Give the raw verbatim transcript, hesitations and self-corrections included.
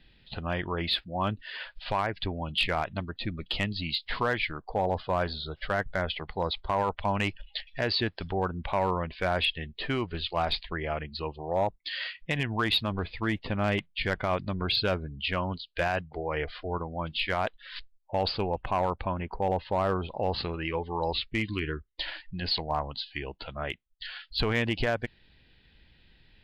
tonight, race one, five to one shot. Number two, Mackenzie's Treasure, qualifies as a Trackmaster Plus power pony, has hit the board in power run fashion in two of his last three outings overall. And in race number three tonight, check out number seven, Jones Bad Boy, a four to one shot. Also a power pony qualifier, is also the overall speed leader in this allowance field tonight. So handicapping